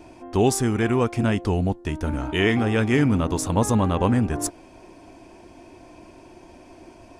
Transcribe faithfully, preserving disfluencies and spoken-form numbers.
どうせ売れるわけないと思っていたが、映画やゲームなど様々な場面で使